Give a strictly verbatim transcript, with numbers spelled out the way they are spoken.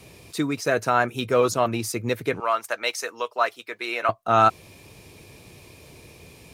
two weeks at a time, he goes on these significant runs that makes it look like he could be in a, uh,